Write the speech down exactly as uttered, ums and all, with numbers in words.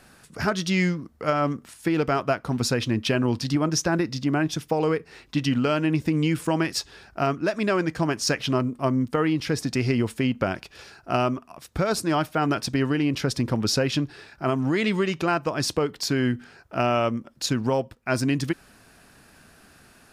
How did you um, feel about that conversation in general? Did you understand it? Did you manage to follow it? Did you learn anything new from it? Um, let me know in the comments section. I'm, I'm very interested to hear your feedback. Um, personally, I found that to be a really interesting conversation, and I'm really, really glad that I spoke to um, to Rob as an individual.